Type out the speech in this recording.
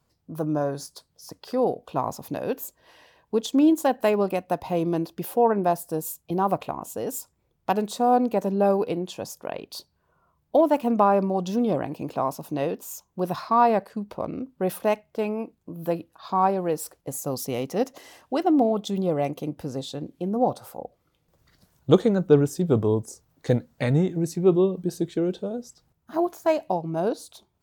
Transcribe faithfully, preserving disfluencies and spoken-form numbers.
the most secure class of notes, which means that they will get their payment before investors in other classes, but in turn get a low interest rate. Or they can buy a more junior ranking class of notes with a higher coupon, reflecting the higher risk associated with a more junior ranking position in the waterfall. Looking at the receivables, can any receivable be securitized? I would say almost.